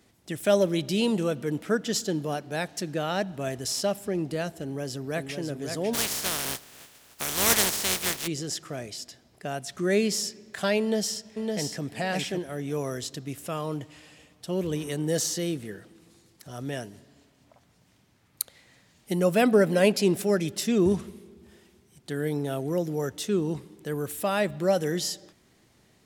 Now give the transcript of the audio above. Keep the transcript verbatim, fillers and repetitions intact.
Dear fellow redeemed who have been purchased and bought back to God by the suffering, death, and resurrection, and resurrection of his only Son, our Lord and Savior Jesus Christ, God's grace, kindness, and compassion are yours to be found totally in this Savior. Amen. In November of nineteen forty-two, during uh, World War Two, there were five brothers